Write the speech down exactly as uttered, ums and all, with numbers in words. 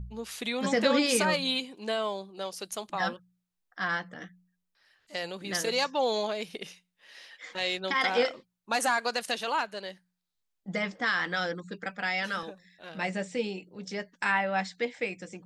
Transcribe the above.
No frio não Você é tem do onde Rio? sair. Não, não, sou de São Não? Paulo. Ah, tá. É, no Rio Não, seria s- bom, aí, aí não cara, tá. eu Mas a água deve estar gelada, né? deve estar. Não, eu não fui pra praia, não. Ah. Mas assim, o dia. Ah, eu acho perfeito, assim,